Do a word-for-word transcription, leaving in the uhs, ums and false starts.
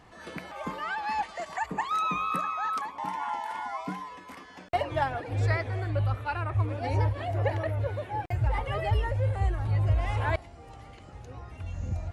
شايفة ان المتأخرة رقم اتنين.